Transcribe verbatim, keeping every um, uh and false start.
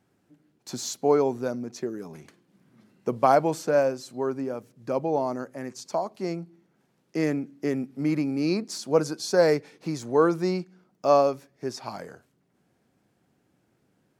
to spoil them materially. The Bible says worthy of double honor, and it's talking in, in meeting needs. What does it say? He's worthy of his hire.